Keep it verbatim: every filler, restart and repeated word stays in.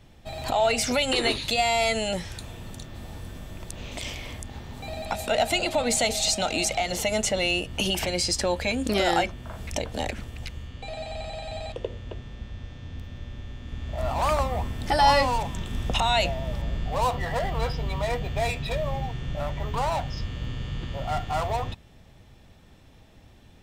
Oh, he's ringing again. I, th I think you're probably safe to just not use anything until he, he finishes talking, yeah. But I don't know. Uh, hello? Hello. Hello. Hi. Uh, well, if you're hearing this and you made it to day two, uh, congrats. Uh, I, I won't...